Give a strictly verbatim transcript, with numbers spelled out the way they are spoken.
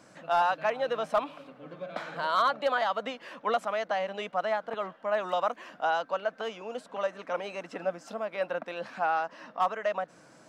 കഴിഞ്ഞ ദിവസം ആദ്യമായി അവധി ഉള്ള സമയത്തായിരുന്നു ഈ പദയാത്രകൾ ഉൾപ്പെടെയുള്ളവർ കൊല്ലത്ത് യൂനിസ് കോളേജിൽ ക്രമീകരിച്ചിരുന്ന വിശ്രമ കേന്ദ്രത്തിൽ അവരുടെ